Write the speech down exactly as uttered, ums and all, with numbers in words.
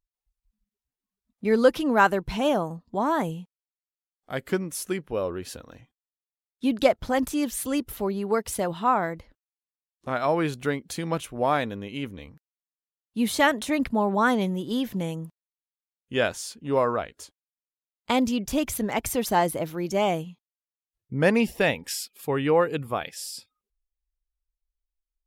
You're looking rather pale. Why? I couldn't sleep well recently. You'd get plenty of sleep for you work so hard. I always drink too much wine in the evening. You shan't drink more wine in the evening. Yes, you are right. And you'd take some exercise every day. Many thanks for your advice.